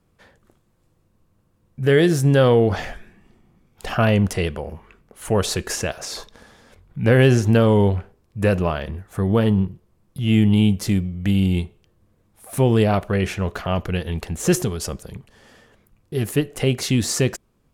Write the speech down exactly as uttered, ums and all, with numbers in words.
There is no timetable for success. There is no deadline for when you need to be fully operational, competent, and consistent with something. If it takes you six